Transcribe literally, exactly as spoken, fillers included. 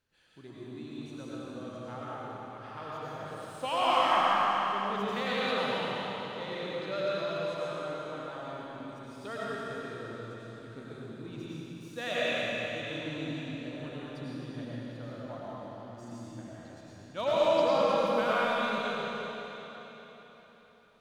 Would it be least of the Lord's power, a house that is far from his table? Okay, judge us, search because at least say it can be at one or two hands to apart and receive packages. No drugs found.